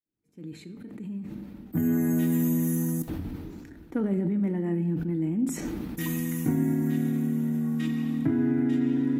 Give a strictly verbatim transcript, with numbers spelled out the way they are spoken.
चलिए शुरू करते हैं। तो गाइस अभी मैं लगा रही हूँ अपने लेंस।